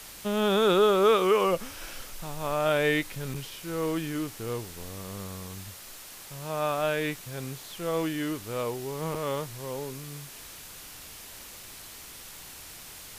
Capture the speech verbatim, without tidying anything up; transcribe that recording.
I can show you the world. I can show you the world.